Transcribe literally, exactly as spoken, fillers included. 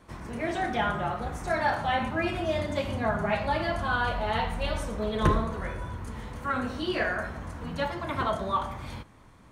So here's our down dog. Let's start out by breathing in and taking our right leg up high. Exhale, swing it on through. From here, we definitely want to have a block.